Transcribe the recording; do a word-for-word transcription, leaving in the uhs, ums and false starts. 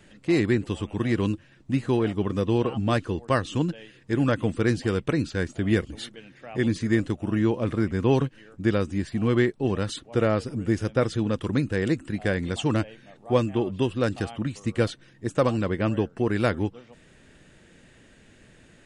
¿Qué eventos ocurrieron?, dijo el gobernador Michael Parson en una conferencia de prensa este viernes. El incidente ocurrió alrededor de las diecinueve horas tras desatarse una tormenta eléctrica en la zona, cuando dos lanchas turísticas estaban navegando por el lago